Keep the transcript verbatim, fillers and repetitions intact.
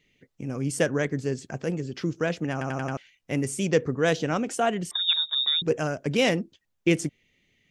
You know, he set records as, I think, as a true freshman out, out, out and to see the progression, I'm excited to see. But uh, again, it's